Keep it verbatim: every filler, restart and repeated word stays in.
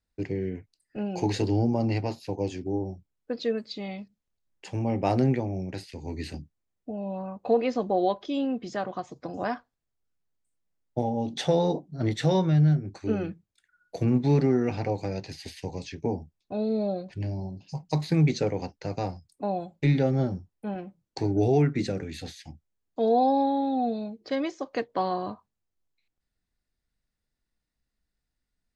를 응. 거기서 너무 많이 해봤어가지고 그치, 그치. 정말 많은 경험을 했어, 거기서. 어, 거기서 뭐 워킹 비자로 갔었던 거야? 어, 처, 아니, 처음에는 그 응. 공부를 하러 가야 됐었어가지고 어, 그냥 학- 학생 비자로 갔다가 어, 일 년은 응. 그 워홀 비자로 있었어. 어, 재밌었겠다.